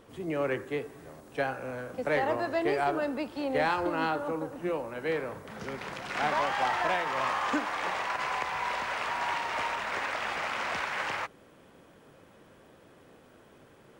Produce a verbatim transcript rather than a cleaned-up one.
Signore che, eh, che prego, starebbe benissimo che ha, in bikini. Che ha una soluzione, vero? Ecco qua, prego.